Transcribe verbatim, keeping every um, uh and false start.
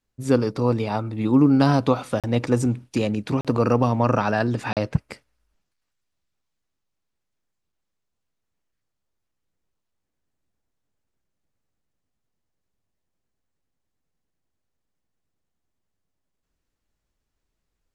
البيتزا الإيطالي يا عم بيقولوا إنها تحفة هناك، لازم ت- يعني تروح تجربها مرة على الأقل في حياتك.